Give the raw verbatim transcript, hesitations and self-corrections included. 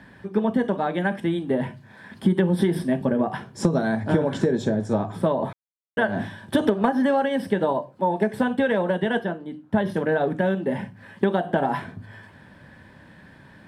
僕も手とか上げなくていいんで聞いてほしいですね、これは。そうだね、今日も来てるし、うん、あいつは。そうだからちょっとマジで悪いんですけど、もうお客さんっていうよりは俺はデラちゃんに対して俺ら歌うんで、よかったら